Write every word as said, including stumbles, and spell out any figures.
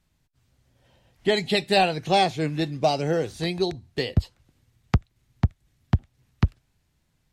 Getting kicked out of the classroom didn't bother her a single bit.